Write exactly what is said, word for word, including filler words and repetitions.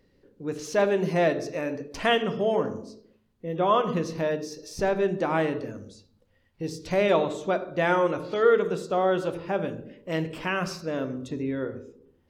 with seven heads and ten horns, and on his heads seven diadems. His tail swept down a third of the stars of heaven and cast them to the earth.